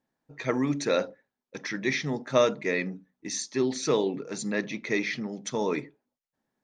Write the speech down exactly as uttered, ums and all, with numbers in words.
Karuta, a traditional card game, is still sold as an educational toy.